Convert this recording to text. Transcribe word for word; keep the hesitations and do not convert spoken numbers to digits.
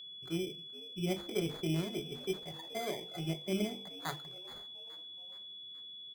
Yesterday's humanity is just a herd of your imminent apocalypse.